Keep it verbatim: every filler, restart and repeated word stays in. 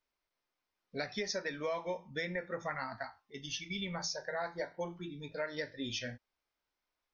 La chiesa del luogo venne profanata ed i civili massacrati a colpi di mitragliatrice.